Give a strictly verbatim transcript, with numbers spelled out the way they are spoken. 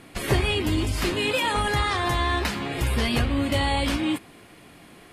随你去流浪，所有的日子